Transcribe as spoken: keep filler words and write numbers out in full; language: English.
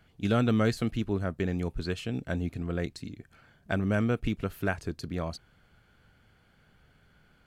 You learn the most from people who have been in your position and who can relate to you. And remember, people are flattered to be asked.